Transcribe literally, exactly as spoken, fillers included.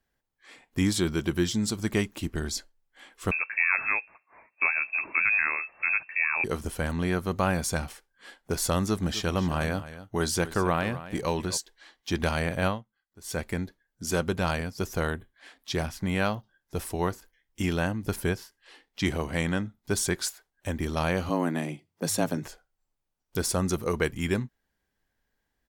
These are the divisions of the gatekeepers. From of the family of Abiasaph, the sons of Meshelemiah were Zechariah the oldest, Jediael the second, Zebediah the third, Jathniel the fourth, Elam the fifth, Jehohanan the sixth, and Eliahoenai the seventh. The sons of Obed-Edom,